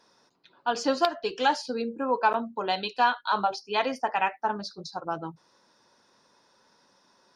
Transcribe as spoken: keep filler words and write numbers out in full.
Els seus articles sovint provocaven polèmica amb els diaris de caràcter més conservador.